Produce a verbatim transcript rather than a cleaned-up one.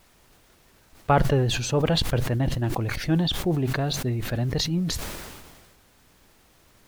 Parte de sus obras pertenecen a colecciones públicas de diferentes instituciones.